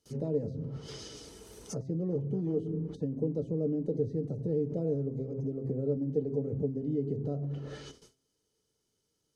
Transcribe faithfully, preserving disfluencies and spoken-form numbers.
hectáreas. Haciendo los estudios se encuentra solamente trescientas tres hectáreas de lo que, de lo que realmente le correspondería y que está